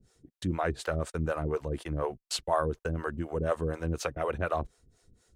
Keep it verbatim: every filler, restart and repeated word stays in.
do my stuff, and then I would like, you know, spar with them or do whatever. And then it's like, I would head off